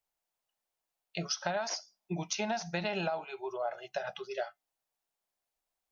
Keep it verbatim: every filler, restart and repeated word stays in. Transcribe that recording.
Euskaraz, gutxienez bere lau liburu argitaratu dira.